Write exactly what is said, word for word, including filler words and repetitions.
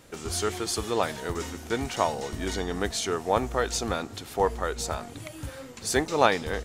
of the surface of the liner with a thin trowel using a mixture of one part cement to four parts sand. Sink the liner